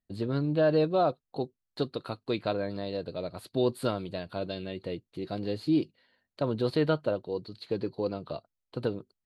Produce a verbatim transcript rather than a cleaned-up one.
自分であれば、こ、ちょっとかっこいい体になりたいとか、なんかスポーツマンみたいな体になりたいっていう感じだし、多分女性だったらこう、どっちかというとこうなんか、例えば